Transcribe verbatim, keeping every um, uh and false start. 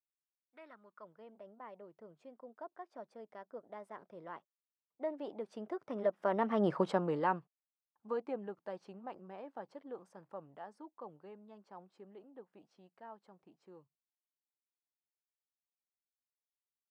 Đây là một cổng game đánh bài đổi thưởng chuyên cung cấp các trò chơi cá cược đa dạng thể loại. Đơn vị được chính thức thành lập vào năm hai nghìn không trăm mười lăm. Với tiềm lực tài chính mạnh mẽ và chất lượng sản phẩm đã giúp cổng game nhanh chóng chiếm lĩnh được vị trí cao trong thị trường.